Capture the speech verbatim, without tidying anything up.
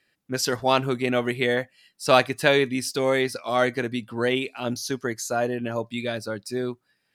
Mister Juan Huguin over here. So I could tell you these stories are going to be great. I'm super excited and I hope you guys are too.